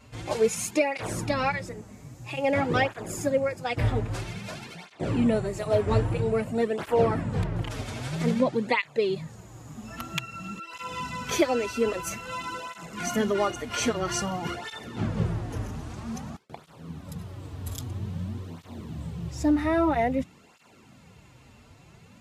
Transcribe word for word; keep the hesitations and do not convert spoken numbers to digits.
always staring at stars and hanging our life on silly words like hope. You know there's only one thing worth living for. And what would that be? Killing the humans. Because they're the ones that kill us all. Somehow I understand.